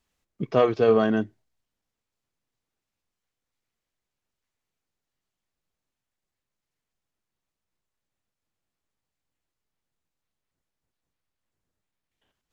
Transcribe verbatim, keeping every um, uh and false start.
Tabii tabii aynen.